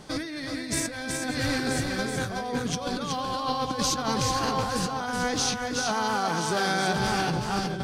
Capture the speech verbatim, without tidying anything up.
جدا بشم ازش لحظه